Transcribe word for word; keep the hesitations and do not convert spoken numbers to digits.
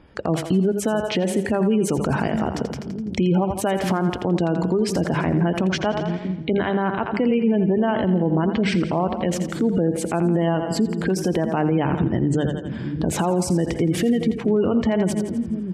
auf Ibiza Jessica Rizzo geheiratet. Die Hochzeit fand unter größter Geheimhaltung statt, in einer abgelegenen Villa im romantischen Ort Escúbal an der Südküste der Baleareninsel. Das Haus mit Infinity Pool und Tennis